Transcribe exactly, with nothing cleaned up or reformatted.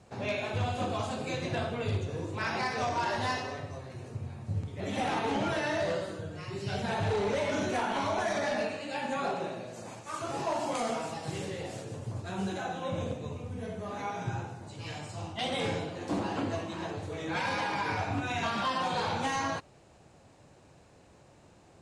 Eh, ojo-ojo kok setia tidak boleh. Makan coklatnya tidak boleh. Tidak boleh. Tidak boleh. Ini kan jawab. Aku cover. Kamu tidak boleh. Ini. Makan coklatnya